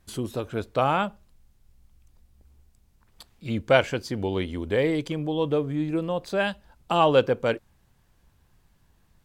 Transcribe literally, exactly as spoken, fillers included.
Ісуса Христа. І перше ці були юдеї, яким було довірено це, але тепер